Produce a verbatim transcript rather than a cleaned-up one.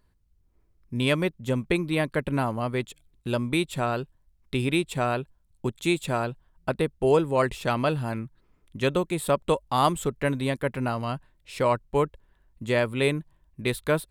ਨਿਯਮਿਤ ਜੰਪਿੰਗ ਦੀਆਂ ਘਟਨਾਵਾਂ ਵਿੱਚ ਲੰਬੀ ਛਾਲ, ਤੀਹਰੀ ਛਾਲ, ਉੱਚੀ ਛਾਲ ਅਤੇ ਪੋਲ ਵਾਲਟ ਸ਼ਾਮਲ ਹਨ, ਜਦੋਂ ਕਿ ਸਭ ਤੋਂ ਆਮ ਸੁੱਟਣ ਦੀਆਂ ਘਟਨਾਵਾਂ ਸ਼ਾਟ ਪੁਟ, ਜੈਵਲਿਨ, ਡਿਸਕਸ